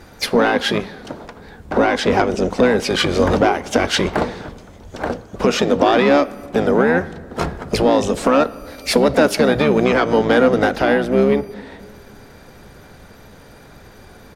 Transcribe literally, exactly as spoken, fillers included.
So we're actually, we're actually having some clearance issues on the back. It's actually pushing the body up in the rear as well as the front. So what that's going to do when you have momentum and that tire's moving,